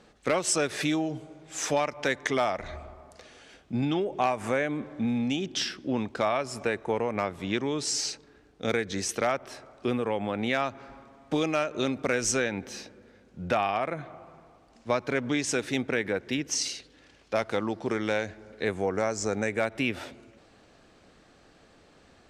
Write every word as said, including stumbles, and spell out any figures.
Vreau să fiu foarte clar. Nu avem nici un caz de coronavirus înregistrat în România până în prezent, dar va trebui să fim pregătiți dacă lucrurile evoluează negativ.